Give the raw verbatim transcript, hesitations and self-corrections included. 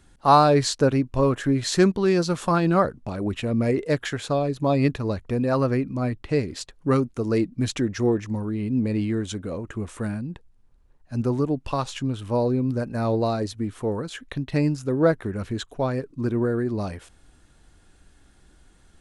I study poetry simply as a fine art by which I may exercise my intellect and elevate my taste, wrote the late Mister George Maureen many years ago to a friend. And the little posthumous volume that now lies before us contains the record of his quiet literary life.